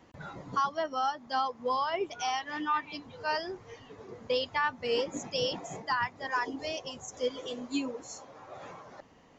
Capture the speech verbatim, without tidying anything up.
However, the World Aeronautical Database states that the runway is still in use.